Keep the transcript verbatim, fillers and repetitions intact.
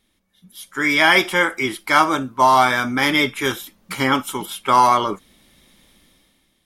Streator is governed by a Manager's Council style of